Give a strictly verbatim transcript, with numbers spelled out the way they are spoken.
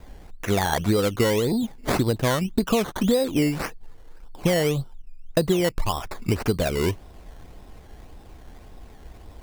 Glad you're going, she went on, because today is, well, a day apart, Mister Bellew.